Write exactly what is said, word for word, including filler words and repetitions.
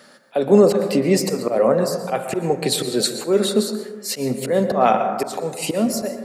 Algunos activistas varones afirman que sus esfuerzos se enfrentan a desconfianza